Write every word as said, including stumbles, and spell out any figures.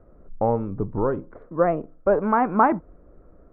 on the break. Right. But my my